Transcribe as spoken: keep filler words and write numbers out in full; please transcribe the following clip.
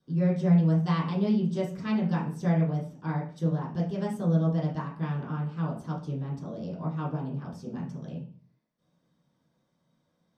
your journey with that. I know you've just kind of gotten started with ARC, Juliet, but give us a little bit of background on how it's helped you mentally or how running helps you mentally.